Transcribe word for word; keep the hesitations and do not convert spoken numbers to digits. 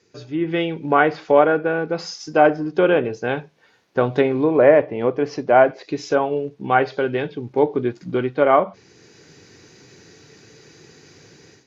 vivem mais fora da, das cidades litorâneas, né? Então tem Lulé, tem outras cidades que são mais para dentro, um pouco do, do litoral.